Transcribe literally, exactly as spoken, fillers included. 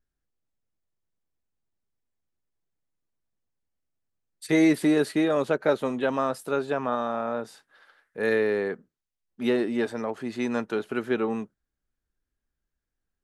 Sí, sí, es que digamos acá son llamadas tras llamadas eh, y, y es en la oficina, entonces prefiero un